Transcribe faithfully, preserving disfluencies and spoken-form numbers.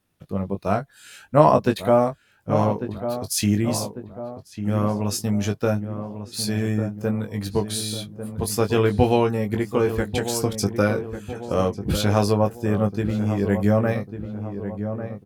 nebo tak. No a teďka No, teďka, od Series no, teďka, od Series jo, vlastně můžete jo, vlastně si můžete, ten Xbox ten v podstatě Xbox, libovolně, kdykoliv, jak často chcete, uh, přehazovat ty jednotlivé regiony,